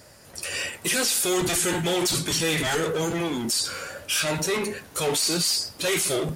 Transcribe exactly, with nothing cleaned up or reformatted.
It has four different modes of behavior or moods: chanting, conscious, playful,